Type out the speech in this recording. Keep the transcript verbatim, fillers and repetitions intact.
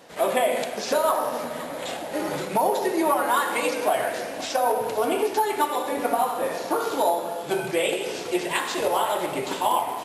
Okay, so, most of you are not bass players. So, let me just tell you a couple of things about this. First of all, the bass is actually a lot like a guitar.